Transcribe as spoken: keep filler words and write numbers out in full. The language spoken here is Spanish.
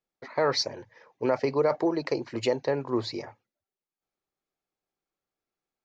Herzen, una figura pública influyente en Rusia.